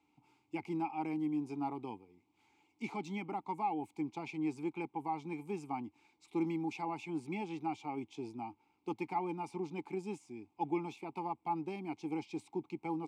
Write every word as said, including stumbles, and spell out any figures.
jak i na arenie międzynarodowej. I choć nie brakowało w tym czasie niezwykle poważnych wyzwań, z którymi musiała się zmierzyć nasza ojczyzna, dotykały nas różne kryzysy, ogólnoświatowa pandemia, czy wreszcie skutki pełno